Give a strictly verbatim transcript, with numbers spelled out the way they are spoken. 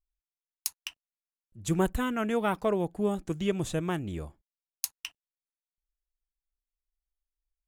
Jumatano nĩ ũgakorwo kuo tũthiĩ mũcemanio?